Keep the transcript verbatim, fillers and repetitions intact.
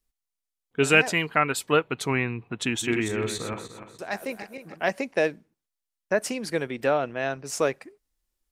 Because that team kind of split between the two studios. So. I think I think that that team's gonna be done, man. It's like